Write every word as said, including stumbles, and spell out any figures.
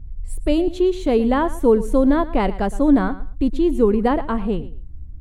स्पेनची Shaila Solsona Carcasona तिची जोडीदार आहे.